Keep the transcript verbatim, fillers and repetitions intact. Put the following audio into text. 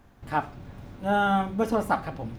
ครับเบอร์โทรศัพท์ครับผม